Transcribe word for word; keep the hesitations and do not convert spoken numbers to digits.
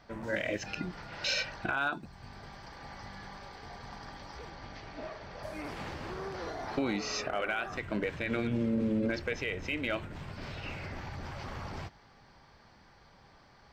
We're asking. Um. Uy, ahora se convierte en un, una especie de simio.